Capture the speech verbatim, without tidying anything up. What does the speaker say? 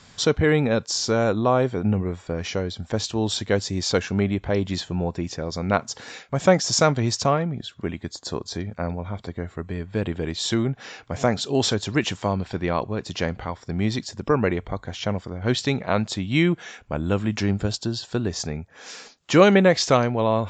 Also appearing at uh, live at a number of uh, shows and festivals, so go to his social media pages for more details on that. My thanks to Sam for his time. He was really good to talk to, and we'll have to go for a beer very, very soon. My thanks also to Richard Farmer for the artwork, to Jane Powell for the music, to the Brum Radio Podcast channel for the hosting, and to you, my lovely Dreamfesters, for listening. Join me next time while I'll